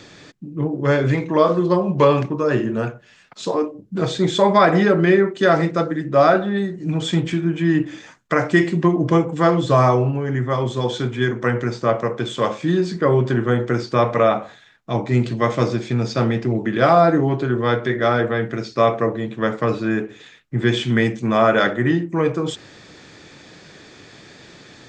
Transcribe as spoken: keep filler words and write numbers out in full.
é, vinculados a um banco daí, né? Só, assim, só varia meio que a rentabilidade no sentido de para que que o ban- o banco vai usar. Um, ele vai usar o seu dinheiro para emprestar para pessoa física, outro ele vai emprestar para alguém que vai fazer financiamento imobiliário, outro ele vai pegar e vai emprestar para alguém que vai fazer investimento na área agrícola. Então,